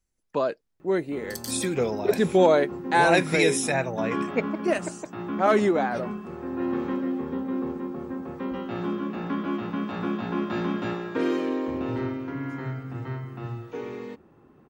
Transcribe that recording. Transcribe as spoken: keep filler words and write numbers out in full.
but we're here. Pseudo live. With your boy, Adam. Live via satellite. Yes. How are you, Adam?